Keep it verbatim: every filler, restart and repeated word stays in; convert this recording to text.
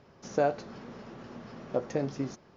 set of ten C C